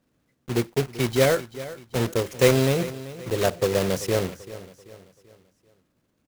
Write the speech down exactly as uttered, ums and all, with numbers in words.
The Cookie Jar Entertainment de la programación.